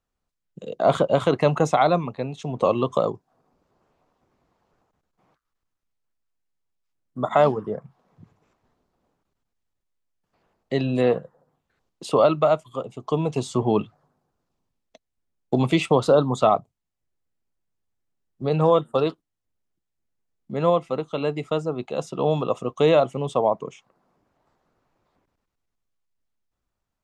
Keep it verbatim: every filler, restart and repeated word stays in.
اخر اخر كام كاس عالم ما كانتش متألقة قوي. بحاول يعني. السؤال بقى في غ- في قمة السهولة، ومفيش وسائل مساعدة. من هو الفريق من هو الفريق الذي فاز بكأس الأمم الأفريقية ألفين وسبعتاشر؟